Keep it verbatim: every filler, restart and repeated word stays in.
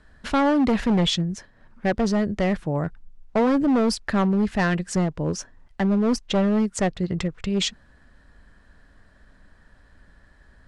The following definitions represent, therefore, only the most commonly found examples and the most generally accepted interpretation.